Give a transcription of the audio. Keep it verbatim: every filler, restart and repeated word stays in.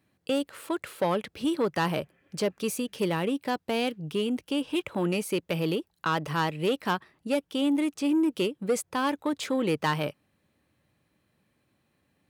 एक foot fault भी होता है जब किसी खिलाड़ी का पैर गेंद के हिट होने से पहले आधार रेखा या केंद्र चिह्न के विस्तार को छू लेता है।